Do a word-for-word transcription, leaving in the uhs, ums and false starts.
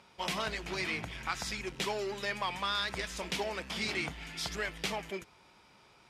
A hundred with it. I see the goal in my mind, yes, I'm gonna get it. Strength come from